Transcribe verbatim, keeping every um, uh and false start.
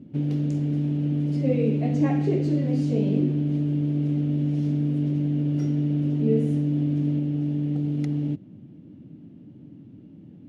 To attach it to the machine, use